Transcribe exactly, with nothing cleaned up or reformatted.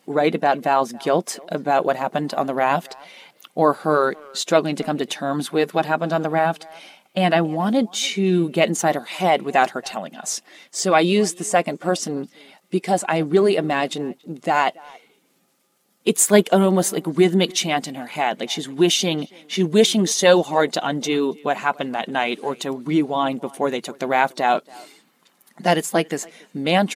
write about Val's guilt about what happened on the raft, or her struggling to come to terms with what happened on the raft. And I wanted to get inside her head without her telling us. So I used the second person because I really imagine that it's like an almost like rhythmic chant in her head. Like she's wishing, she's wishing so hard to undo what happened that night or to rewind before they took the raft out, that it's like this mantra